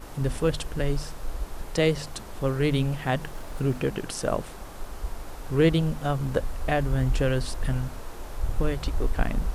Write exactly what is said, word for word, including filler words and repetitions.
In the first place, the taste for reading had rooted itself. Reading of the adventurous and poetical kind.